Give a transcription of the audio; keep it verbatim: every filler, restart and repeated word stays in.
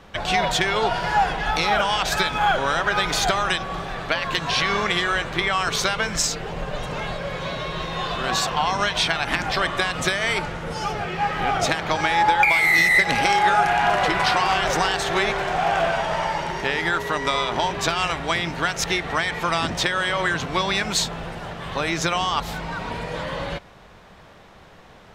Q two in Austin, where everything started back in June here at P R sevens. Chris Aurich had a hat trick that day. Good tackle made there by Ethan Hager. Two tries last week. Hager from the hometown of Wayne Gretzky, Brantford, Ontario. Here's Williams, plays it off.